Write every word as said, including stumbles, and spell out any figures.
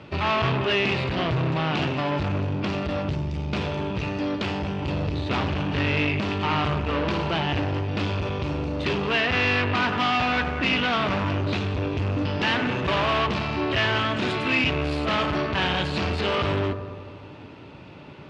always come my home. Someday I'll go back to where my heart belongs and walk down the streets of Asunción.